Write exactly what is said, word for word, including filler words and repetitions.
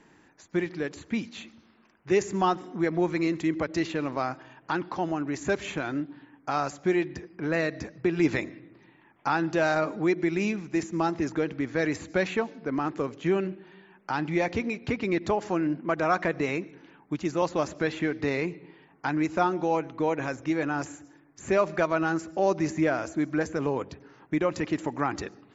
Spirit-led speech. This month, we are moving into impartation of an uncommon reception, uh, Spirit-led believing. And uh, we believe this month is going to be very special, the month of June. And we are kicking, kicking it off on Madaraka Day, which is also a special day. And we thank God, God has given us self-governance all these years. We bless the Lord. We don't take it for granted.